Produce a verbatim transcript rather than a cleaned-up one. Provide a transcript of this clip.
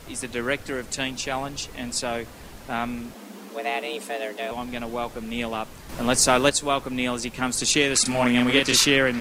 He's the director of Teen Challenge, and so um, without any further ado, I'm going to welcome Neil up. And let's so let's welcome Neil as he comes to share this morning, and we get to share in